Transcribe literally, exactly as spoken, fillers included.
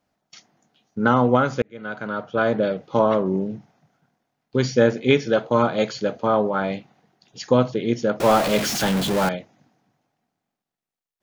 Now once again I can apply the power rule, which says a to the power x to the power y is equal to a to the power x times y.